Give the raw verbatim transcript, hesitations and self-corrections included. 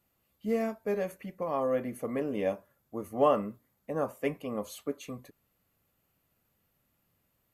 Yeah, but if people are already familiar with one and are thinking of switching to